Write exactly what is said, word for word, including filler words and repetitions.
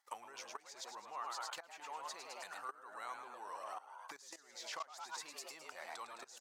Owner's racist remarks captured on tape and heard around the world. The series charts the tape's impact on a